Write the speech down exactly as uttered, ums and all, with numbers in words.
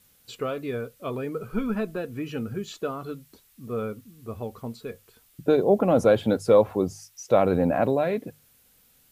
Australia, Aleem. Who had that vision? Who started the the whole concept? The organisation itself was started in Adelaide.